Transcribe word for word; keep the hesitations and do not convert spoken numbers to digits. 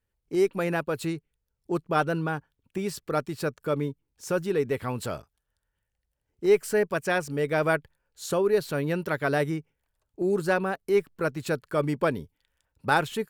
एक महिनापछि उत्पादनमा तिस प्रतिसत कमी सजिलै देखाउँछ। एक सय पचास मेगावाट सौर्य संयन्त्रका लागि ऊर्जामा एक प्रतिशत कमी पनि वार्षिक